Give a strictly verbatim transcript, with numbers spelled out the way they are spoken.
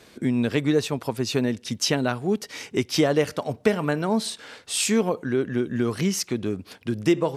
Une régulation professionnelle qui tient la route et qui alerte en permanence sur le, le, le risque de, de débordement